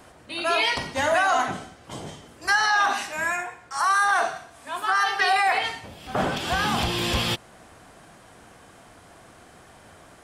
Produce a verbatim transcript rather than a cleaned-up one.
Đi tiếp. Kéo đâu? No. Ah. Come on, baby.